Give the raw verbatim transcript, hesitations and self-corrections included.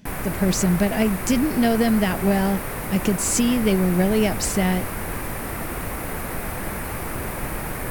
the person, but I didn't know them that well. I could see they were really upset.